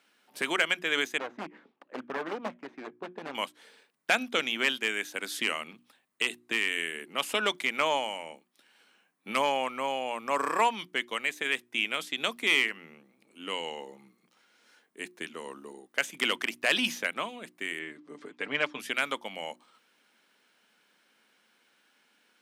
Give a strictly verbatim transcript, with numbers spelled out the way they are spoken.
Seguramente debe ser así. El problema es que si después tenemos tanto nivel de deserción, este, no solo que no, no, no, no rompe con ese destino, sino que lo, este, lo, lo casi que lo cristaliza, ¿no? Este, termina funcionando como